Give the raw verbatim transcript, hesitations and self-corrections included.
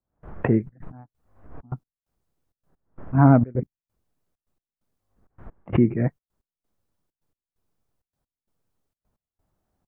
ठीक है। हाँ हाँ हाँ, बिल्कुल। ठीक है।